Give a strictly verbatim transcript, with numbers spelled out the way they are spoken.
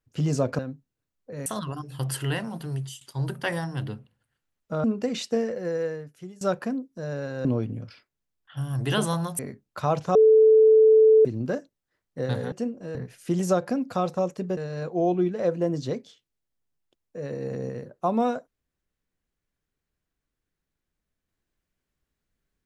Filiz Akın. E, Sana ben hatırlayamadım, hiç tanıdık da gelmedi. de işte e, Filiz Akın e, oynuyor. Ha, biraz Çok anlat. e, Kartal filmde e, Hı hı. Metin, e, Filiz Akın Kartal Tibet e, oğluyla evlenecek. E, ama